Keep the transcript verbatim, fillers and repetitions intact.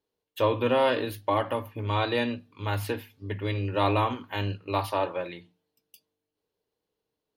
Chaudhara is part of Himalayan massif between Ralam and Lasar valley.